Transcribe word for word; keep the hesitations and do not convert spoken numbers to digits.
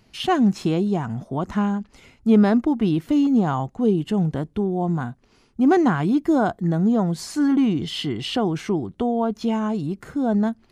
尚且养活它，你们不比飞鸟贵重得多吗？你们哪一个能用思虑使寿数多加一刻呢？